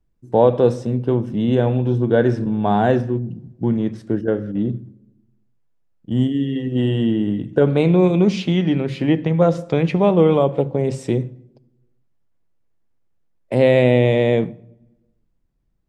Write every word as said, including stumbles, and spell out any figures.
Foto assim que eu vi, é um dos lugares mais do- bonitos que eu já vi. E também no, no Chile. No Chile tem bastante valor lá para conhecer. É,